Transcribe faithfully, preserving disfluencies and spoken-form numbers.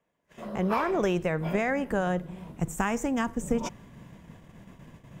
And normally they're very good at sizing up a situation